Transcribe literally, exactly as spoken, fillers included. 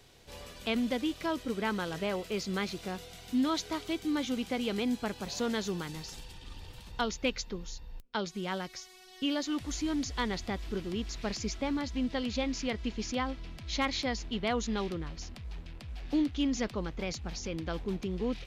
Hem de dir que el programa La veu és màgica no està fet majoritàriament per persones humanes. Els textos, els diàlegs i les locucions han estat produïts per sistemes d'intel·ligència artificial, xarxes i veus neuronals. Un quinze coma tres per cent del contingut